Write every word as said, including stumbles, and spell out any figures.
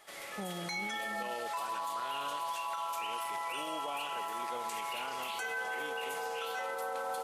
incluyendo Panamá, creo que Cuba, República Dominicana, Puerto Rico.